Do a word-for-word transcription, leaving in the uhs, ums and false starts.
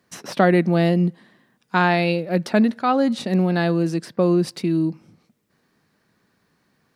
started when I attended college and when I was exposed to